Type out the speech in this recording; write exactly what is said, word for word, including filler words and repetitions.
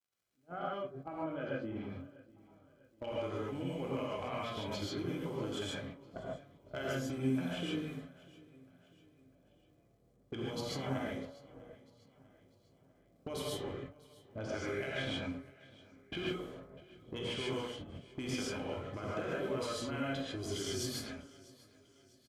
Nou, amoon na ci ordre mu wala action civile proposition. As in actually, it was tried forcefully as a reaction to ensure peace and order, but that was met with resistance.